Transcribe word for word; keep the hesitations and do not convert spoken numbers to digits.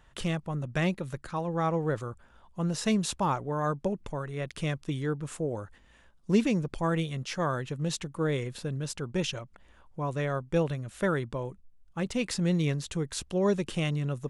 camp on the bank of the Colorado River on the same spot where our boat party had camped the year before, leaving the party in charge of Mister Graves and Mister Bishop while they are building a ferry boat. I take some Indians to explore the canyon of the